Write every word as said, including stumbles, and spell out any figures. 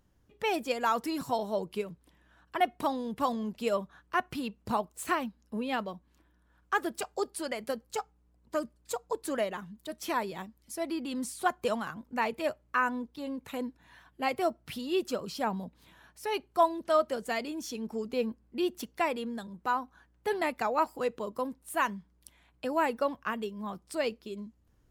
爬一个楼梯，呼呼叫，安尼砰砰叫，啊皮扑踩，有影无？啊，着足郁卒的，着足，着足郁卒的啦，足赤牙。所以你啉雪中红，内底红景天，内底啤酒酵母，所以公道着在恁身躯顶。你一盖啉两包，转来甲我回报讲赞。诶，我会讲阿玲吼，最近